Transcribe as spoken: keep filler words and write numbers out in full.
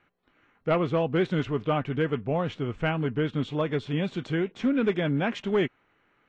That was All Business with Doctor David Borst of the Family Business Legacy Institute. Tune in again next week.